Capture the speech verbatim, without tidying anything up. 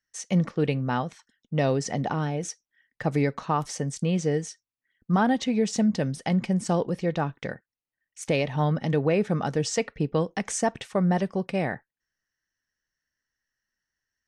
including mouth, nose, and eyes. Cover your coughs and sneezes. Monitor your symptoms and consult with your doctor. Stay at home and away from other sick people except for medical care.